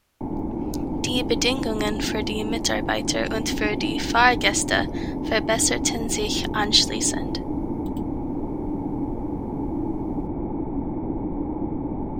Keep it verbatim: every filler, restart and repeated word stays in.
Die Bedingungen für die Mitarbeiter und für die Fahrgäste verbesserten sich anschließend.